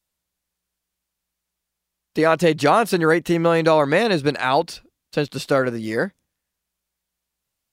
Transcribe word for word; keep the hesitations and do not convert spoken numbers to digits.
Deontay Johnson, your eighteen million dollars man, has been out since the start of the year.